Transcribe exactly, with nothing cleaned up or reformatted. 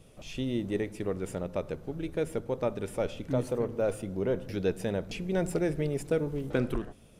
și direcțiilor de sănătate publică, se pot adresa și caselor de asigurări județene și, bineînțeles, Ministerului pentru